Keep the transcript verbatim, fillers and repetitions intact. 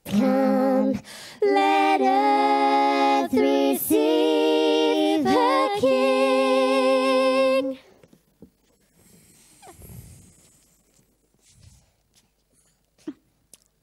Come, let earth receive her King.